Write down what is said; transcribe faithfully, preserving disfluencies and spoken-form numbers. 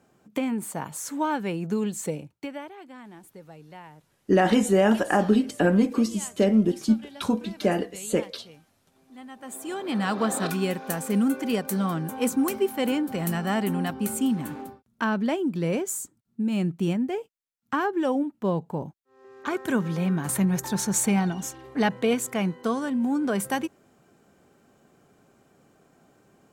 tensa, suave y dulce. Te dará ganas de bailar. La réserve abrite un écosystème de type tropical sec. La natación en aguas abiertas en un triatlón es muy diferente a nadar en una piscina. ¿Habla inglés? ¿Me entiende? Hablo un poco. Hay problemas en nuestros océanos. La pesca en todo el mundo está